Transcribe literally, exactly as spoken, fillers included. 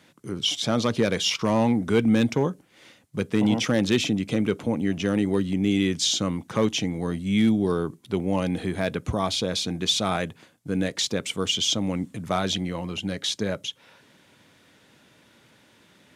It sounds like you had a strong, good mentor, but then mm-hmm. you transitioned. You came to a point in your journey where you needed some coaching, where you were the one who had to process and decide the next steps versus someone advising you on those next steps.